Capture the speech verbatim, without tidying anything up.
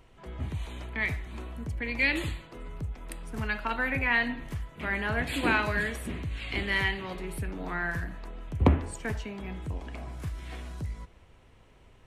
All right, that's pretty good. So I'm gonna cover it again for another two hours and then we'll do some more stretching and folding.